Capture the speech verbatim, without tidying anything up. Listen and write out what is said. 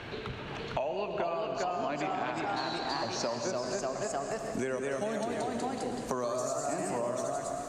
All of God's mighty acts are self-evident. They are appointed for us and for our